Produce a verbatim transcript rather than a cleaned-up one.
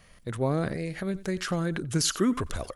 And why haven't they tried the screw propeller?